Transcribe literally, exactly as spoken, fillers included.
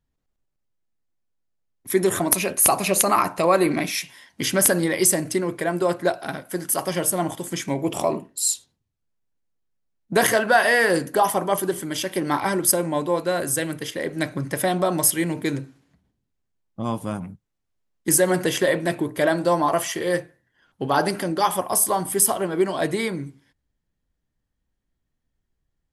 فضل خمستاشر تسعتاشر سنه على التوالي، مش مش مثلا يلاقيه سنتين والكلام دوت، لا فضل تسعتاشر سنه مخطوف مش موجود خالص. دخل بقى ايه جعفر بقى، فضل في مشاكل مع اهله بسبب الموضوع ده، ازاي ما انتش لاقي ابنك وانت فاهم بقى المصريين وكده، اه فاهم. ازاي ما انتش لاقي ابنك والكلام ده وما اعرفش ايه. وبعدين كان جعفر اصلا في صقر ما بينه قديم.